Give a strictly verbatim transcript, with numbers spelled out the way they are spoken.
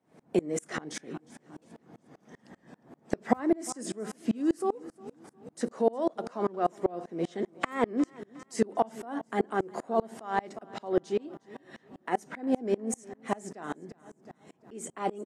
in this country. The Prime Minister's refusal to call a Commonwealth Royal Commission and to offer an unqualified apology, as Premier Minns has done, is adding